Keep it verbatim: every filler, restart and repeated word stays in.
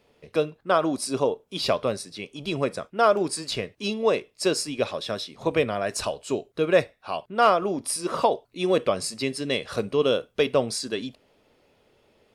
跟纳入之后一小段时间一定会涨，纳入之前因为这是一个好消息会被拿来炒作，对不对？好，纳入之后因为短时间之内很多的被动式的 E T F